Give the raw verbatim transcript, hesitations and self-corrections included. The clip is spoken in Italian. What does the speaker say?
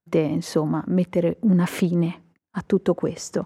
insomma mettere una fine a tutto questo.